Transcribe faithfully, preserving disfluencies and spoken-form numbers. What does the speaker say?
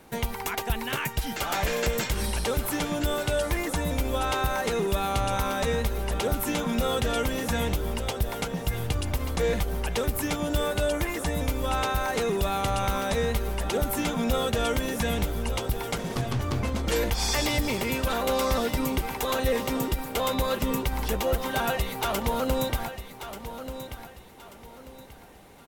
Makanaki. I don't even know the reason why, why. I don't even know the reason. I don't even know the reason why, why. I don't even know the reason. Enemy rí wa wọ́n rọjú, wọ́n lè jú, wọ́n mọ́jú, ṣe bójú láàrin àwọn ọmọ nù.